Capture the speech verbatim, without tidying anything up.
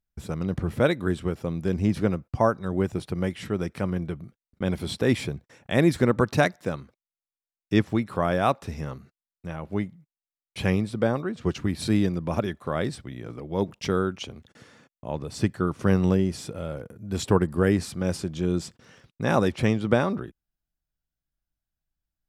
with them and the prophetic agrees with them, then he's going to partner with us to make sure they come into manifestation. And he's going to protect them if we cry out to him. Now, if we change the boundaries, which we see in the body of Christ, we uh, the woke church and all the seeker-friendly, uh, distorted grace messages, now they've changed the boundaries.